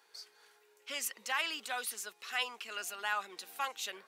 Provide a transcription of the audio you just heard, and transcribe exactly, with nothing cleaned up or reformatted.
His daily doses of painkillers allow him to function,